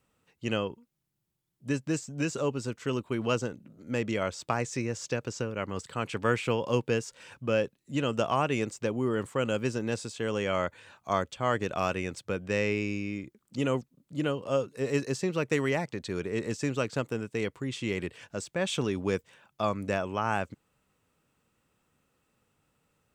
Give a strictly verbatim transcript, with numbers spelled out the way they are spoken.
you know, this this this opus of Trilloquy wasn't maybe our spiciest episode, our most controversial opus, but you know, the audience that we were in front of isn't necessarily our our target audience, but they, you know, you know, uh, it, it seems like they reacted to it. it. It seems like something that they appreciated, especially with um that live